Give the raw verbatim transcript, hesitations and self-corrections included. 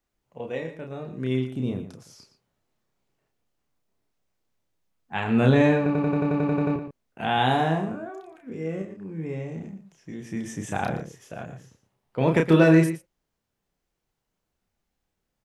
O de, perdón, mil quinientos. Ándale. Ah, muy bien, muy bien. Sí, sí, sí sabes, sí sabes. ¿Cómo que tú la diste?